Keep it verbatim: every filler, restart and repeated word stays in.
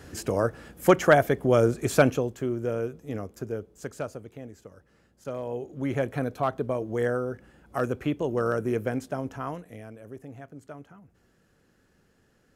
store. Foot traffic was essential to the, you know, to the success of a candy store. So we had kind of talked about where are the people, where are the events downtown, and everything happens downtown.